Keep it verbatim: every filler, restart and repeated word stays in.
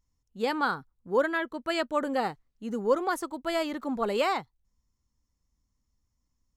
ஏம்மா, ஒரு நாள் குப்பைய போடுங்க, இது ஒரு மாச குப்பையா இருக்கும் போலயே.